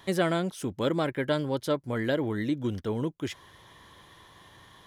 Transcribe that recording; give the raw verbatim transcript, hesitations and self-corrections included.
कांय जाणांक सुपरमार्केटांत वचप म्हणल्यार व्हडली गुंतवणूक कशी